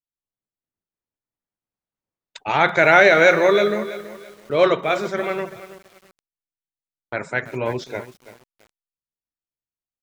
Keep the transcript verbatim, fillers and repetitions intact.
Ah, caray, a ver, rólalo. Luego lo pasas, hermano. Perfecto, lo voy a buscar.